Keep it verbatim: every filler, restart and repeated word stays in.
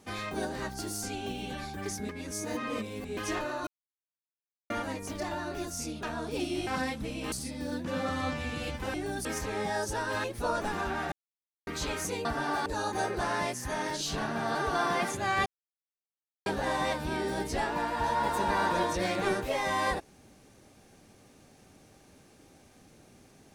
We'll have to see, cause maybe instead maybe down. Lights are down, you'll see how he might be to know me. But use his tails on for the heart. Chasing all the lights that shine, lights that let you down. It's another day again.